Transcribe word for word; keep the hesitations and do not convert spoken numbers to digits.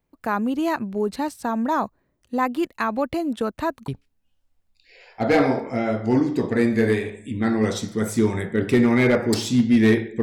ᱠᱟᱹᱢᱤ ᱨᱮᱭᱟᱜ ᱵᱳᱡᱷᱟ ᱥᱟᱢᱲᱟᱣ ᱞᱟᱹᱜᱤᱫ ᱟᱵᱚ ᱴᱷᱮᱱ ᱡᱚᱛᱷᱟᱛ Abbiamo eh, voluto prendere in mano la situazione perché non era possibile